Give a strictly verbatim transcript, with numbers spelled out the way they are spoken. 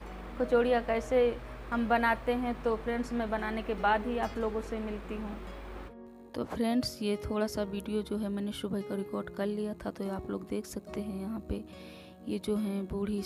कचौड़ियाँ कैसे हम बनाते हैं तो फ्रेंड्स मैं बनाने के बाद ही आप लोगों से मिलती हूँ। तो फ्रेंड्स ये थोड़ा सा वीडियो जो है मैंने सुबह का रिकॉर्ड कर लिया था, तो आप लोग देख सकते हैं यहाँ पे ये जो है बूढ़ी